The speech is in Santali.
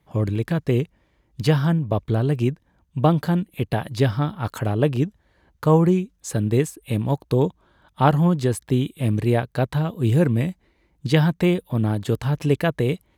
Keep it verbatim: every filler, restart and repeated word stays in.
ᱦᱚᱲ ᱞᱮᱠᱟᱛᱮ ᱡᱟᱦᱟᱸᱱ ᱵᱟᱯᱞᱟ ᱞᱟᱹᱜᱤᱫ ᱵᱟᱝᱠᱷᱟᱱ ᱮᱴᱟᱜ ᱡᱟᱦᱟᱸ ᱟᱠᱷᱲᱟ ᱞᱟᱹᱜᱤᱫ ᱠᱟᱹᱣᱰᱤ ᱥᱟᱸᱫᱮᱥ ᱮᱢ ᱚᱠᱛᱚ ᱟᱨᱦᱚᱸ ᱡᱟᱹᱥᱛᱤ ᱮᱢ ᱨᱮᱭᱟᱜ ᱠᱟᱛᱷᱟ ᱩᱭᱦᱟᱹᱨ ᱢᱮ, ᱡᱟᱦᱟᱸᱛᱮ ᱚᱱᱟ ᱡᱚᱛᱷᱟᱛ ᱞᱮᱠᱟᱛᱮ